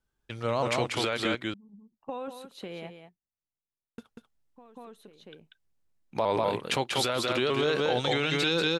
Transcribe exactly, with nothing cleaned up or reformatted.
Bilmiyorum ama çok güzel gözüküyor. Porsuk şeyi. Porsuk şeyi. Vallahi çok güzel duruyor ve onu görünce